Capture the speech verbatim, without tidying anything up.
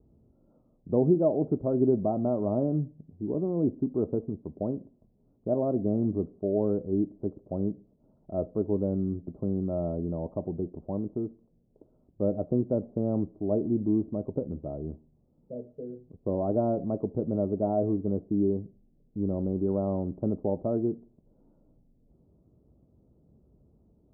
Though he got ultra-targeted by Matt Ryan, he wasn't really super efficient for points. He had a lot of games with four, eight, six points uh, sprinkled in between, uh, you know, a couple big performances. But I think that Sam slightly boosts Michael Pittman's value. That's fair. So I got Michael Pittman as a guy who's going to see, you know, maybe around ten to twelve targets.